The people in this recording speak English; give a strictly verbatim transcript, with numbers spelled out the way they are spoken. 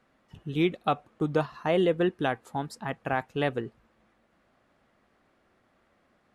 lead up to the high-level platforms at track level.